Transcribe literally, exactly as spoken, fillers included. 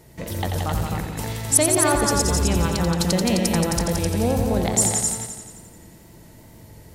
at the bottom here. Say now this is not the amount I want to donate. I want to donate more or less.